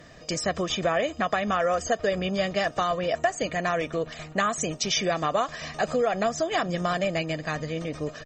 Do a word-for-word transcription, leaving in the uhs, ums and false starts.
တင်ဆက်ဖို့ရှိပါတယ်။နောက်ပိုင်းမှာတော့ဆက်သွယ်မေးမြန်းခန်းအပါအဝင်အပတ်စဉ်ကဏ္ဍတွေကိုနားဆင်ကြည့်ရှုရမှာပါ။အခုတော့နောက်ဆုံးရမြန်မာနဲ့နိုင်ငံတကာသတင်းတွေကို